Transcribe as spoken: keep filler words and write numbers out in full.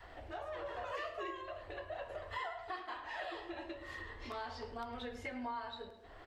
Машет, нам уже все машет.